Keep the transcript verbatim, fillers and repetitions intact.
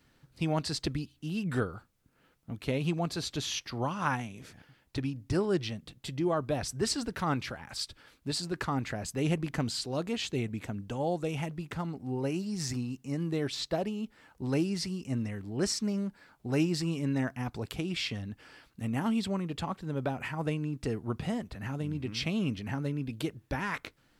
He wants us to be eager, okay? He wants us to strive, to be diligent, to do our best. This is the contrast. This is the contrast. They had become sluggish. They had become dull. They had become lazy in their study, lazy in their listening, lazy in their application. And now he's wanting to talk to them about how they need to repent and how they need mm-hmm. to change and how they need to get back